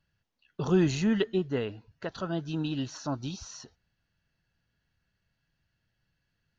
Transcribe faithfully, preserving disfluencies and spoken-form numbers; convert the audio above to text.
Rue Jules Heidet, quatre-vingt-dix mille cent dix